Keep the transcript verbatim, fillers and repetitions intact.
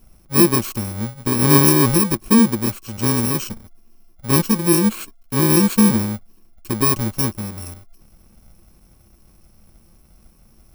Overstone, but I had to prove the best generation. That's what it is, and it's me, to better thinking about it.